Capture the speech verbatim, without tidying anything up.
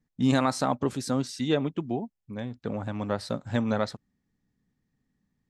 E em relação à profissão em si, é muito boa, né? Tem uma remuneração, remuneração